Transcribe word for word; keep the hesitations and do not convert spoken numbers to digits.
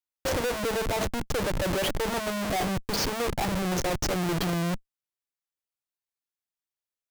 Совет Безопасности для поддержки гуманитарных усилий Организации Объединенных